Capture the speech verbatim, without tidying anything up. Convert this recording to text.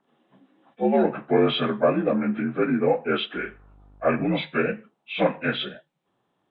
Todo lo que puede ser válidamente inferido es que algunos P son S.